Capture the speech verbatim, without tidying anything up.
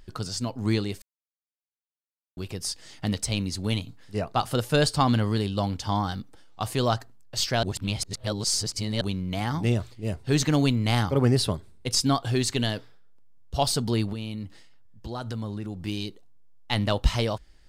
because it's not really a wickets and the team is winning. Yeah. But for the first time in a really long time, I feel like Australia would win now. Yeah, yeah. Who's going to win now? Got to win this one. It's not who's going to possibly win, blood them a little bit, and they'll pay off